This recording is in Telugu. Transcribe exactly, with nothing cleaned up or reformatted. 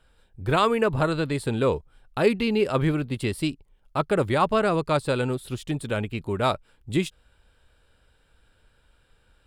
గ్రామీణ భారతదేశంలో ఐటీని అభివృద్ధి చేసి, అక్కడ వ్యాపార అవకాశాలను సృష్టించడానికి కూడా జిష్